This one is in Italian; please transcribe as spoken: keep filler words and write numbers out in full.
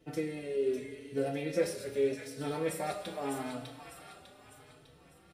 della mia vita, nel senso che non l'ho mai fatto, ma